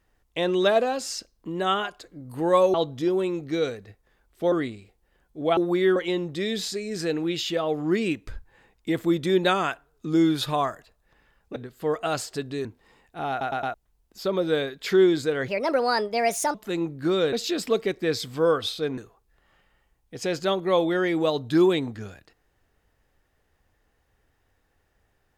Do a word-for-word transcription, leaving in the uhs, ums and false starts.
And let us not grow while doing good, for while we're in due season, we shall reap if we do not lose heart. For us to do uh, some of the truths that are here. Number one, there is something good. Let's just look at this verse. And it says, don't grow weary while doing good.